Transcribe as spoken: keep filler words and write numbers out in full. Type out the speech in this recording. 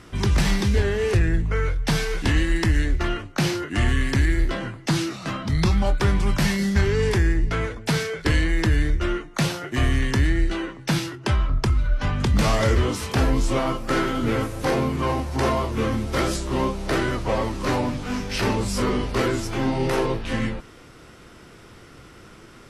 Numai pentru tine. N-ai răspuns la telefon, no problem, te scot pe balcon și o să vezi cu ochii